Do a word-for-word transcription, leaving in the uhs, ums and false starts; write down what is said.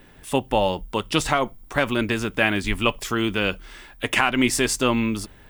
football, but just how prevalent is it then as you've looked through the academy systems?